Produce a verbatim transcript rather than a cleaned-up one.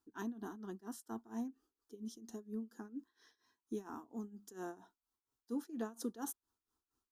den einen oder anderen Gast dabei, den ich interviewen kann. Ja, und äh, so viel dazu. Das